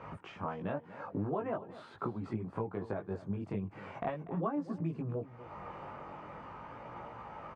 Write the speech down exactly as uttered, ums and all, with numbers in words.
of China. What else could we see in focus at this meeting? And why is this meeting more